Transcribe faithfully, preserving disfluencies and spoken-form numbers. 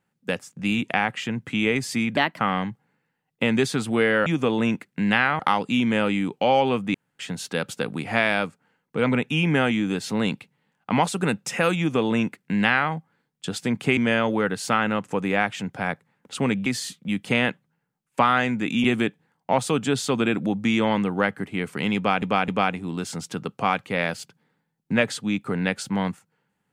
That's the action pac dot com. And this is where you the link now. I'll email you all of the action steps that we have, but I'm going to email you this link. I'm also going to tell you the link now, just in case email where to sign up for the action pack. Just want to guess you can't find the give it. Also, just so that it will be on the record here for anybody, anybody who listens to the podcast next week or next month.